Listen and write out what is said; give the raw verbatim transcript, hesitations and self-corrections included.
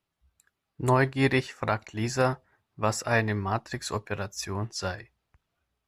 Neugierig fragt Lisa, was eine Matrix-Operation sei.